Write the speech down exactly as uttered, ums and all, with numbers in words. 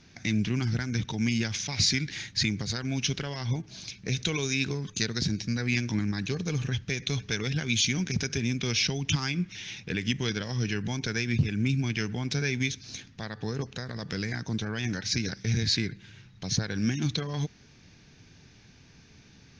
entre unas grandes comillas, fácil, sin pasar mucho trabajo. Esto lo digo, quiero que se entienda bien, con el mayor de los respetos, pero es la visión que está teniendo Showtime, el equipo de trabajo de Gervonta Davis y el mismo Gervonta Davis, para poder optar a la pelea contra Ryan García. Es decir, pasar el menos trabajo